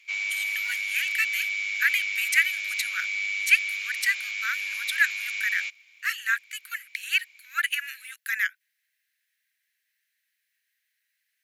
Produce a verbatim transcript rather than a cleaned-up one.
ᱱᱚᱣᱟ ᱧᱮᱞ ᱠᱟᱛᱮ ᱟᱹᱰᱤ ᱵᱮᱡᱟᱨᱤᱧ ᱵᱩᱡᱷᱟᱹᱣᱟ ᱡᱮ ᱠᱷᱚᱨᱪᱟ ᱠᱚ ᱵᱟᱝ ᱱᱚᱡᱚᱨᱟᱜ ᱦᱩᱭᱩᱜ ᱠᱟᱱᱟ ᱟᱨ ᱞᱟᱹᱠᱛᱤ ᱠᱷᱚᱱ ᱰᱷᱮᱨ ᱠᱚᱨ ᱮᱢᱚᱜ ᱦᱩᱭᱩᱜ ᱠᱟᱱᱟ।